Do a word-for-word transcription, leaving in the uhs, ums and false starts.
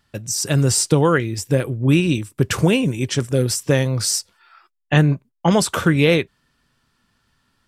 and the stories that weave between each of those things and almost create